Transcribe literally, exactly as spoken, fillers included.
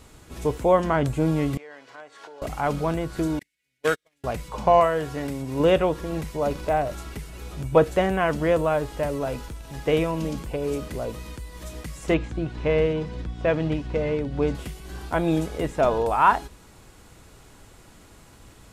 Before my junior year in high school, I wanted to work on like cars and little things like that. But then I realized that like they only paid like sixty K, seventy K, which I mean, it's a lot,